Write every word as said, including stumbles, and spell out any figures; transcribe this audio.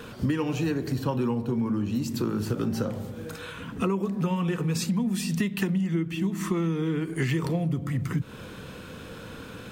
Mélangé avec l'histoire de l'entomologiste, ça donne ça. Alors, dans les remerciements, vous citez Camille Piouf, euh, gérant depuis plus